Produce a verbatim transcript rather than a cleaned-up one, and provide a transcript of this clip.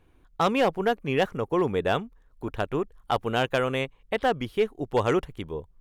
আমি আপোনাক নিৰাশ নকৰোঁ, মেডাম। কোঠাটোত আপোনাৰ কাৰণে এটা বিশেষ উপহাৰো থাকিব।